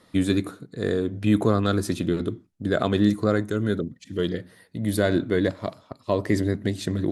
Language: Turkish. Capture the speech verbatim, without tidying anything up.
Yüzdelik e, büyük oranlarla seçiliyordum. Bir de amelilik olarak görmüyordum. İşte böyle güzel böyle ha- halka hizmet etmek için böyle